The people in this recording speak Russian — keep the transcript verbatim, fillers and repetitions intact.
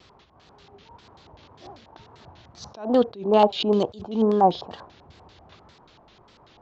салют или афина иди нахер